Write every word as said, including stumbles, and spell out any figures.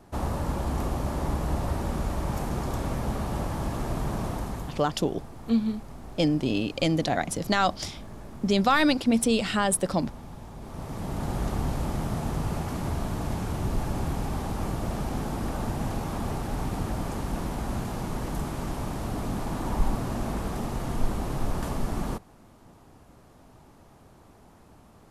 at all mm-hmm. in the in the directive. Now, the Environment Committee has the comp.